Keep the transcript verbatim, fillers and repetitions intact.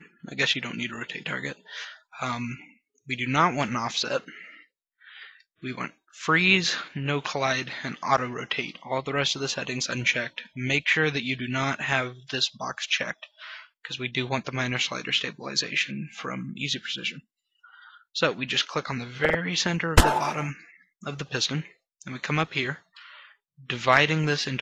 I guess you don't need a rotate target. Um, we do not want an offset. We want freeze, no collide, and auto rotate. All the rest of the settings unchecked. Make sure that you do not have this box checked, because we do want the minor slider stabilization from Easy Precision. So we just click on the very center of the bottom of the piston, and we come up here, dividing this into